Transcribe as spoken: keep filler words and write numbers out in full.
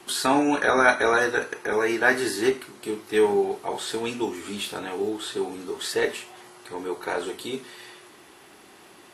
São, ela, ela, ela irá dizer que, que o teu, ao seu Windows Vista, né, ou o seu Windows sete, que é o meu caso aqui,